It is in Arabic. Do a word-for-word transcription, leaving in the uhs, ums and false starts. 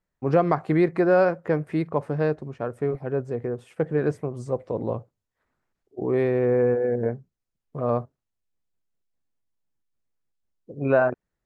مجمع كبير كده، كان فيه كافيهات ومش عارف ايه وحاجات زي كده، بس مش فاكر الاسم بالظبط والله. و اه لا